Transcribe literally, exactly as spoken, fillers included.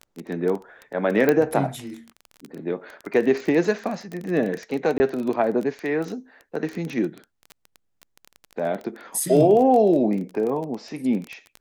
Entendeu? É a maneira de ataque. Entendi. Entendeu? Porque a defesa é fácil de entender. Quem está dentro do raio da defesa está defendido. Certo? Sim. Ou então o seguinte,